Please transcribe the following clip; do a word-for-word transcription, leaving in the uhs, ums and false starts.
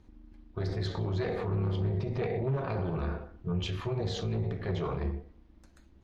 Queste scuse furono smentite una ad una, non ci fu nessuna impiccagione.